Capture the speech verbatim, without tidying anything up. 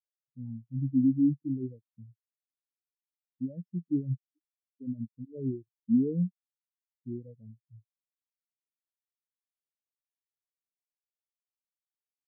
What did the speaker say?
eh, gente que yo he visto en live action, y hace que se mantenga divertido y dura tanto.